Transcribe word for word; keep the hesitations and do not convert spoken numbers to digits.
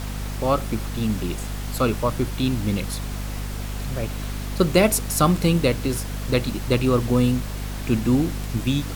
for fifteen days, sorry, for fifteen minutes, right? So that's something that is that that you are going to do week